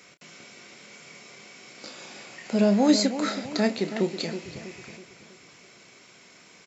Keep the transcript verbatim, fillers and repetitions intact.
паровозик таки туки